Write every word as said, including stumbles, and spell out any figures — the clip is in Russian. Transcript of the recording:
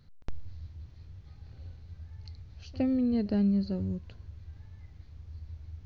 что меня даня зовут